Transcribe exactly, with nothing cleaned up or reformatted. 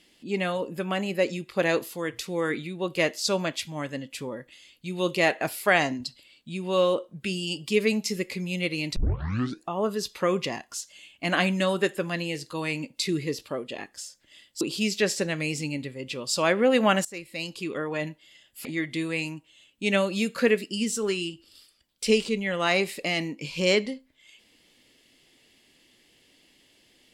you know, the money that you put out for a tour, you will get so much more than a tour. You will get a friend. You will be giving to the community and to all of his projects. And I know that the money is going to his projects. So he's just an amazing individual. So I really want to say thank you, Erwin, for what you're doing. You know, you could have easily taken your life and hid